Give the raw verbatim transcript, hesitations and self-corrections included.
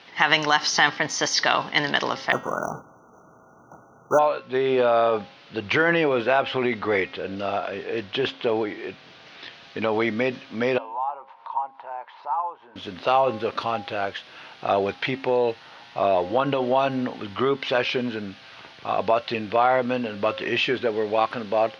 having left San Francisco in the middle of February? Well, the uh, the journey was absolutely great, and uh, it just uh, we, it, you know, we made made a lot of contacts, thousands and thousands of contacts uh, with people, uh, one-to-one with group sessions, and uh, about the environment and about the issues that we're walking about.